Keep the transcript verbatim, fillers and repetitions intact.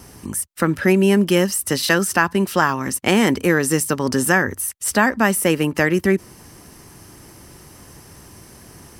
From premium gifts to show-stopping flowers and irresistible desserts, start by saving thirty-three